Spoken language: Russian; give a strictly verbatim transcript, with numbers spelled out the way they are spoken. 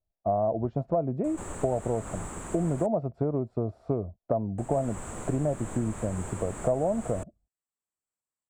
А у большинства людей по опросам умный дом ассоциируется с там буквально тремя-пятью вещами, типа колонка,